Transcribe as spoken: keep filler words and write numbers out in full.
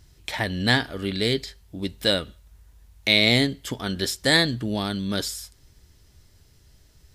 cannot relate with them, and to understand one must